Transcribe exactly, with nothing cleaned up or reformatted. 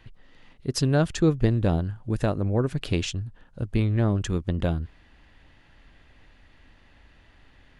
It's enough to have been done without the mortification of being known to have been done.